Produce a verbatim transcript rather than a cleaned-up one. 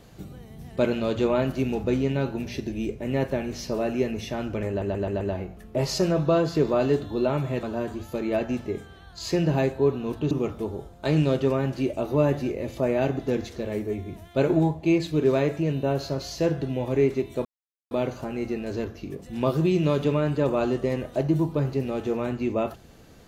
पर नौजवान जी मुबैना गुमशुदगी अञा ताणी सवालिया निशान बणियल आहे। एहसन अब्बास जे वालिद गुलाम हैदर मल्हा जी फरियादी ते सिंध हाई कोर्ट नोटिस वरतो हो ऐं नौजवान जी अगवा जी एफ आई आर भी दर्ज कराई वई हुई, पर उहो केस भी रिवायती अंदाज सां सर्द मोहरे जे कबाड़ खाने जे नज़र थी वियो। मग़रबी नौजवान जा वालिदैन अॼु भी पंहिंजे नौजवान जी वापसी